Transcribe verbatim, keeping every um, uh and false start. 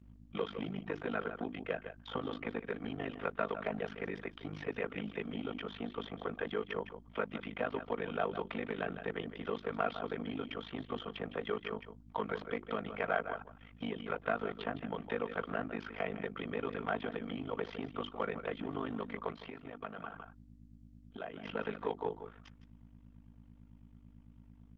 Los límites de la República son los que determina el Tratado Cañas Jerez de quince de abril de mil ochocientos cincuenta y ocho, ratificado por el laudo Cleveland de veintidós de marzo de mil ochocientos ochenta y ocho, con respecto a Nicaragua, y el Tratado Echandy Montero Fernández Jaén de primero de mayo de mil novecientos cuarenta y uno en lo que concierne a Panamá. La isla del Coco